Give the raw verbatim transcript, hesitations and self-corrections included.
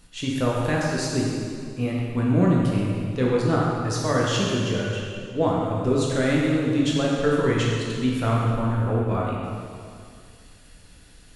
She fell fast asleep, and when morning came, there was not, as far as she could judge, one of those triangular leech-like perforations to be found upon her whole body.